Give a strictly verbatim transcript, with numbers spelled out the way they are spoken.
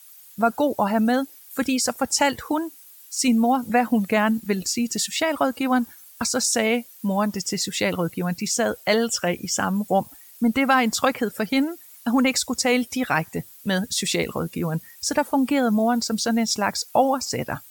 var god at have med, fordi så fortalte hun sin mor, hvad hun gerne ville sige til socialrådgiveren, og så sagde moren det til socialrådgiveren. De sad alle tre i samme rum, men det var en tryghed for hende, at hun ikke skulle tale direkte med socialrådgiveren. Så der fungerede moren som sådan en slags oversætter.